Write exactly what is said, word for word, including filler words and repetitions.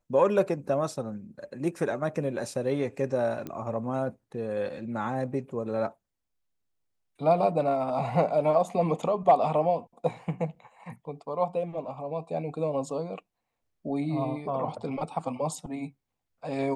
بقول لك انت مثلا ليك في الاماكن الاثريه كده، الاهرامات، آه، المعابد، ولا لا؟ لا لا، ده انا انا اصلا متربى على الاهرامات. كنت بروح دايما الاهرامات يعني وكده وانا صغير، اه اه ورحت المتحف المصري. آه،